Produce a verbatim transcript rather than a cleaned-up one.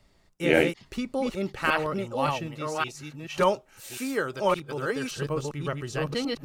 If yeah. people in power in Washington, D C don't fear the people that they're supposed to be representing,